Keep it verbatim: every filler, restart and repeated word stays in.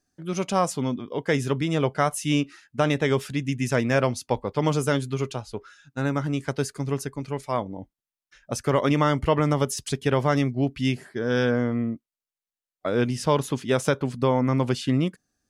dużo czasu, no okej, okay, zrobienie lokacji, danie tego trzy D designerom, spoko, to może zająć dużo czasu, no, ale mechanika to jest kontrol C, kontrol V, no. A skoro oni mają problem nawet z przekierowaniem głupich yy, resursów i asetów do, na nowy silnik,